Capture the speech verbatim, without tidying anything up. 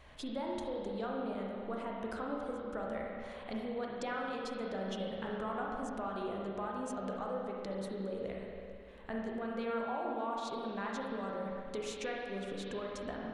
He then told the young man what had become of his brother, and he went down into the dungeon and brought up his body and the bodies of the other victims who lay there. And when they were all washed in the magic water, their strength was restored to them.